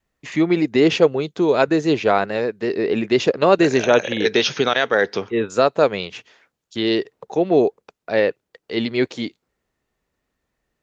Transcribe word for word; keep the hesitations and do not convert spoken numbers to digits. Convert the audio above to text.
filme ele deixa muito a desejar, né? De, ele deixa, não a desejar é, de... Ele deixa o final em aberto. Exatamente. Que como é, ele meio que